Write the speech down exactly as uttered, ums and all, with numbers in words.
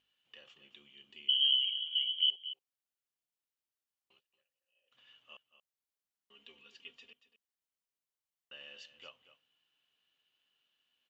definitely do your deed. Uh, uh, let's get to the, to the last go.